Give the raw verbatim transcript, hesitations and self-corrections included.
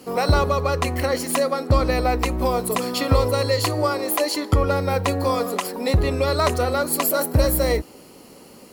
na lava va ti-crush se va ntolela tiphondzo xilondza lexiwani se xi tlula na tikhondzo ni tinwela byala susa stress